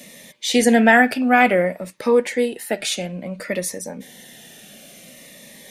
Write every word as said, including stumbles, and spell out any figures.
She is an American writer of poetry, fiction, and criticism.